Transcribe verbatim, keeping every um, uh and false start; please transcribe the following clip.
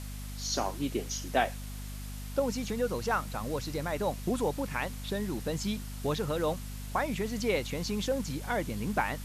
少一点期待。洞悉全球走向，掌握世界脉动，无所不谈，深入分析。我是何荣，寰宇全世界全新升级 二点零 版。